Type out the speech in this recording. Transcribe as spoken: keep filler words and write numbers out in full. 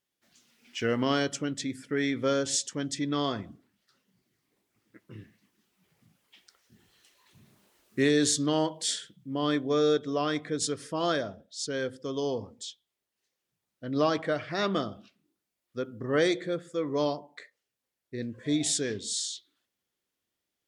Jeremiah twenty-three, verse twenty-nine. Is not my word like as a fire, saith the Lord, and like a hammer that breaketh the rock in pieces?